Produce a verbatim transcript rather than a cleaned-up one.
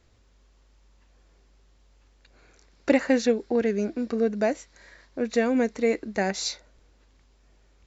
прохожу уровень blood bath в geometry dash